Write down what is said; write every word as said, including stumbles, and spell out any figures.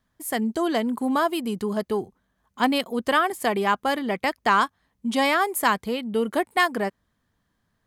સંતુલન ગુમાવી દીધું હતું અને ઉતરાણ સળિયા પર લટકતા જયાન સાથે દુર્ઘટનાગ્રસ્ત